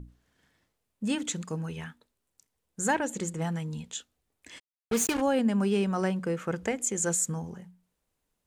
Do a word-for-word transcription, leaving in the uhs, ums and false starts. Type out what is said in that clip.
Дівчинко моя, зараз різдвяна ніч. Усі воїни моєї маленької фортеці заснули.